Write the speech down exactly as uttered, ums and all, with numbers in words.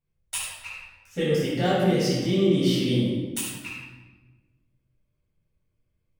Theluthi tatu ya sitini ni ishirini.